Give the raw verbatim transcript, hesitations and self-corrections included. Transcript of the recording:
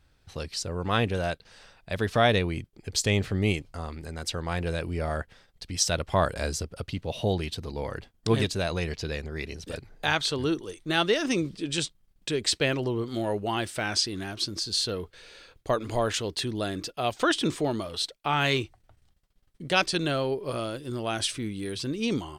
It's a reminder that every Friday we abstain from meat, um, and that's a reminder that we are to be set apart as a, a people holy to the Lord. We'll get to that later today in the readings. But absolutely. Now, the other thing, just to expand a little bit more, why fasting and absence is so part and parcel to Lent. Uh, first and foremost, I got to know uh, in the last few years an imam